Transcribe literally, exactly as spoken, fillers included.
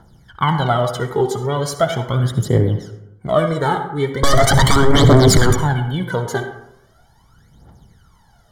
and allow us to record some rather special bonus materials. Not only that, we have been selected to release some entirely new content.